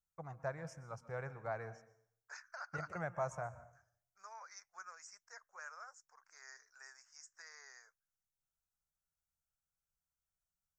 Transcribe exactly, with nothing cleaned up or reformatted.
Comentarios en los peores lugares. Siempre me pasa. No, y bueno, ¿y si te acuerdas? Porque le dijiste,